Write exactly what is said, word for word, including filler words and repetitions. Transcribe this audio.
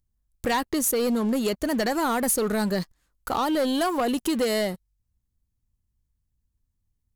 Practice செய்யணும்னு எத்தனை தடவை ஆட சொல்றாங்க, காலெல்லாம் வலிக்குதே.